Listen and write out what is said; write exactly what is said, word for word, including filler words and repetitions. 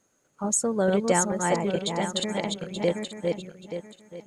Also loaded down with baggage after the completed video.